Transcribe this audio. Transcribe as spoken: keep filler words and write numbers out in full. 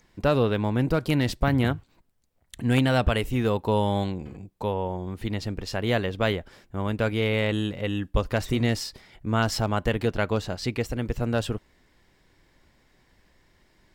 Dado de momento aquí en España no hay nada parecido con, con fines empresariales, vaya. De momento aquí el, el podcasting sí. es más amateur que otra cosa. Sí que están empezando a surgir